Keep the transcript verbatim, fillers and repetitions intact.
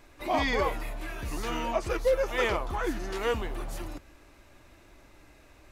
Damn. I said, bro, that's crazy. You hear me?